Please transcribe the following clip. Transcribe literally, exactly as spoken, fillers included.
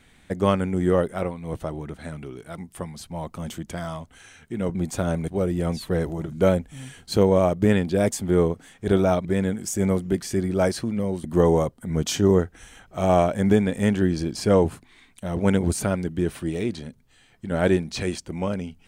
I'd gone to New York, I don't know if I would have handled it. I'm from a small country town, you know, me time what a young Fred would have done. Mm-hmm. So uh, being in Jacksonville, it allowed being in seeing those big city lights, who knows, to grow up and mature. Uh, and then the injuries itself, uh, when it was time to be a free agent, you know, I didn't chase the money.